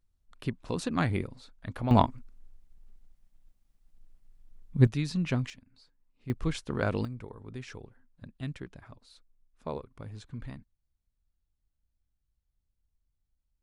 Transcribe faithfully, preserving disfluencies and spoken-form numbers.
keep close at my heels, and come along." With these injunctions, he pushed the rattling door with his shoulder and entered the house, followed by his companion.